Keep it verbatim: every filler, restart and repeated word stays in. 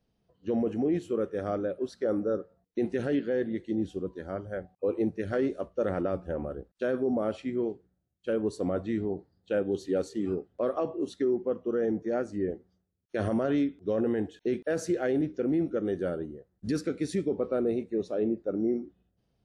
जो मजमूई सूरत हाल है उसके अंदर इंतहाई गैर यकीनी सूरत हाल है और इंतहाई अबतर हालात हैं हमारे, चाहे वो माशी हो, चाहे वो समाजी हो, चाहे वो सियासी हो। और अब उसके ऊपर तुरे इम्तियाज ये कि हमारी गवर्नमेंट एक ऐसी आईनी तरमीम करने जा रही है जिसका किसी को पता नहीं कि उस आईनी तरमीम